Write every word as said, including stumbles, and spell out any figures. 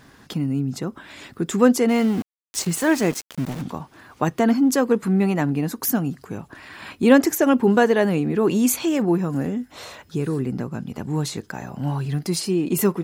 지키는 의미죠. 그리고 두 번째는 질서를 잘 지킨다는 거. 왔다는 흔적을 분명히 남기는 속성이 있고요. 이런 특성을 본받으라는 의미로 이 세 개의 모형을 예로 올린다고 합니다. 무엇일까요? 어, 이런 뜻이 있었군요.